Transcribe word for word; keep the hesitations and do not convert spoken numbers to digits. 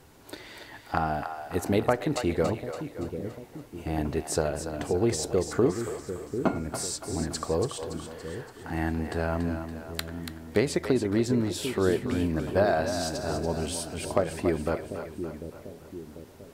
Uh, it's made by Contigo, and it's uh, totally spill-proof when it's when it's closed. And um, basically, the reasons for it being the best, uh, well, there's there's quite a few, but